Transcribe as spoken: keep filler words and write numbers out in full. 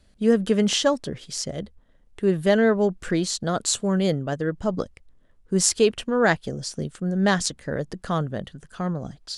"You have given shelter," he said, "to a venerable priest not sworn in by the Republic, who escaped miraculously from the massacre at the convent of the Carmelites.